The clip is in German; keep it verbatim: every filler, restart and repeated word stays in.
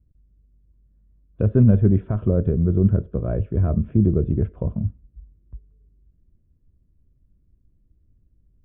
Das sind natürlich Fachleute im Gesundheitsbereich. Wir haben viel über sie gesprochen.